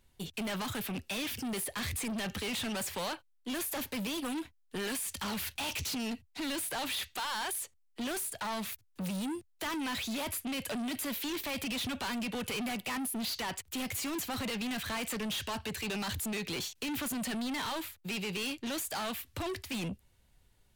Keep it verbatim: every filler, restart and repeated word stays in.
In der Woche vom elften bis achtzehnten April schon was vor? Lust auf Bewegung? Lust auf Action? Lust auf Spaß? Lust auf Wien? Dann mach jetzt mit und nütze vielfältige Schnupperangebote in der ganzen Stadt. Die Aktionswoche der Wiener Freizeit- und Sportbetriebe macht's möglich. Infos und Termine auf w w w punkt lust auf punkt wien.